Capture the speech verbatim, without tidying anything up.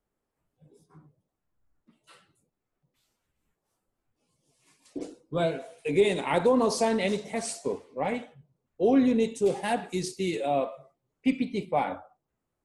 Well, again, I don't assign any textbook, right? All you need to have is the uh, P P T file.